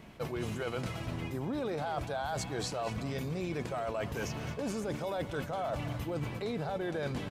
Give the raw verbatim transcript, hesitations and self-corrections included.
that we've driven, you really have to ask yourself, do you need a car like this? This is a collector car with eight hundred